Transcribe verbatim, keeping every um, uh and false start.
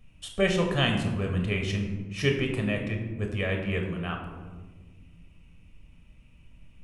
Special kinds of limitation should be connected with the idea of monopoly.